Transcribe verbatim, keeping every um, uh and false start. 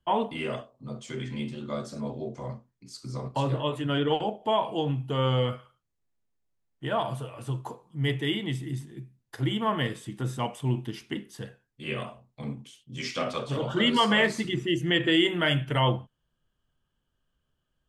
Alt, Ja, natürlich niedriger als in Europa. Insgesamt, als, ja. als in Europa und äh, ja, also, also Ko- Medellin ist, ist klimamäßig, das ist absolute Spitze. Ja, und die Stadt hat ja Also auch alles, klimamäßig alles. ist, ist Medellin mein Traum.